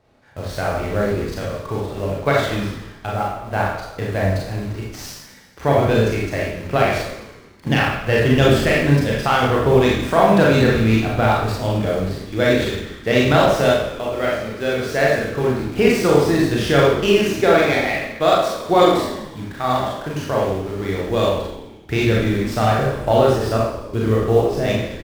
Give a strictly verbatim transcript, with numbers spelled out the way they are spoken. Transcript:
of Saudi Arabia. So of course a lot of questions about that event and its probability of taking place. Now, there's been no statement at time of recording from W W E about this ongoing situation. Dave Meltzer of the Wrestling Observer says that according to his sources, the show is going ahead, but, quote, you can't control the real world. P W Insider follows this up with a report saying